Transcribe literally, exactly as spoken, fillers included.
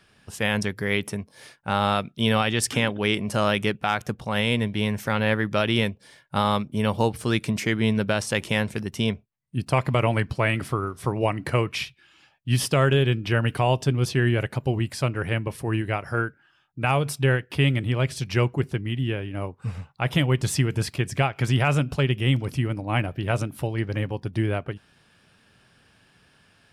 The fans are great. And, uh, you know, I just can't wait until I get back to playing and be in front of everybody and, um, you know, hopefully contributing the best I can for the team. You talk about only playing for, for one coach. You started and Jeremy Colleton was here. You had a couple weeks under him before you got hurt. Now it's Derek King, and he likes to joke with the media, you know, mm-hmm. I can't wait to see what this kid's got, because he hasn't played a game with you in the lineup. He hasn't fully been able to do that. But